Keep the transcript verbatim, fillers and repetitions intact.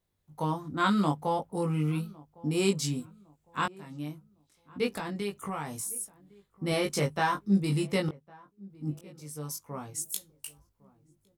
kọ na nnọkọ oriri na-eji akanye dịka ndị Kraịst na-echeta mbilite nke Jizọs Kraịst.